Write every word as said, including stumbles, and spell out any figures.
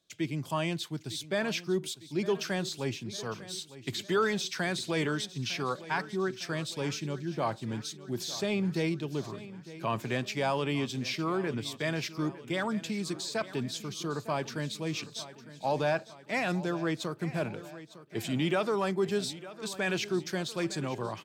Speaking clients with the Spanish Group's legal translation service. Experienced translators ensure accurate translation of your documents with same-day delivery. Confidentiality is ensured, and the Spanish Group guarantees acceptance for certified translations. All that, and their rates are competitive. If you need other languages, the Spanish Group translates in over